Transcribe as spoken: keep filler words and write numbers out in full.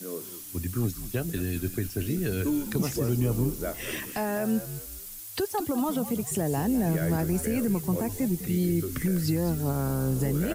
Au début, on se dit bien, mais de quoi il s'agit euh, Comment c'est venu à vous euh, Tout simplement, Jean-Félix Lalanne m'avait essayé de me contacter depuis plusieurs euh, années.